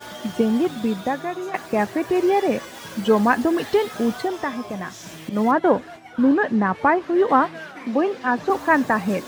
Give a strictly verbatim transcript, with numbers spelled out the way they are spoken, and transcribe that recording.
ᱡᱮᱜᱮᱫ ᱵᱤᱨᱫᱟᱹᱜᱟᱲ ᱨᱮᱭᱟᱜ ᱠᱮᱯᱷᱮᱴᱮᱨᱤᱭᱟ ᱨᱮ ᱡᱚᱢᱟᱜ ᱫᱚ ᱢᱤᱫᱴᱟᱝ ᱩᱪᱷᱟᱹᱱ ᱛᱟᱦᱮᱸ ᱠᱟᱱᱟ ᱾ ᱱᱚᱶᱟ ᱫᱚ ᱱᱩᱱᱟᱹᱜ ᱱᱟᱯᱟᱭ ᱦᱩᱭᱩᱜᱼᱟ ᱵᱟᱹᱧ ᱟᱸᱥᱚᱜ ᱠᱟᱱ ᱛᱟᱦᱮᱸᱫ ᱾